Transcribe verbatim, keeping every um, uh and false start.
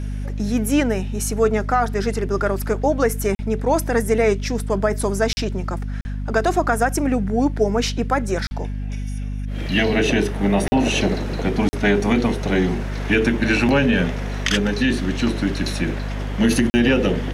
едины, и сегодня каждый житель Белгородской области не просто разделяет чувства бойцов-защитников, а готов оказать им любую помощь и поддержку. Я обращаюсь к военнослужащим, которые стоят в этом строю. И это переживание, я надеюсь, вы чувствуете все. Мы всегда рядом.